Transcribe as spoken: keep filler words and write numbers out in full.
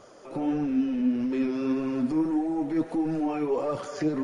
من ذنوبكم ويؤخركم